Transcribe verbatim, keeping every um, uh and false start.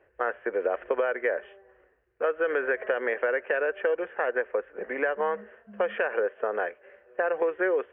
مسیر رفت و برگشت. لازم بذکر محور کرج چالوس هدف فاصله بیلقان تا شهرستانک در حوزه